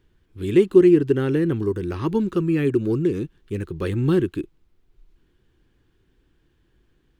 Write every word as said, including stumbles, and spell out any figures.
விலை குறையறதுனால நம்மளோட லாபம் கம்மியாயிடுமோன்னு எனக்கு பயமா இருக்கு.